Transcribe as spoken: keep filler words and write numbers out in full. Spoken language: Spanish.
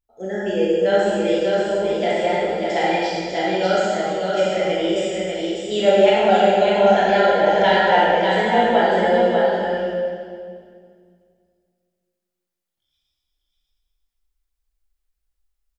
Unos videitos y videitos que hacían como challenge entre amigos, ¿qué preferís? Y lo veía como re incómodo también porque yo estaba renegando cuando lo vi.